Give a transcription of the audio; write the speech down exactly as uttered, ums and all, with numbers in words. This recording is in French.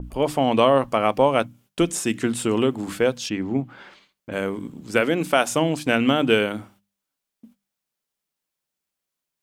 profondeur par rapport à toutes ces cultures-là que vous faites chez vous. Euh, vous avez une façon, finalement, de,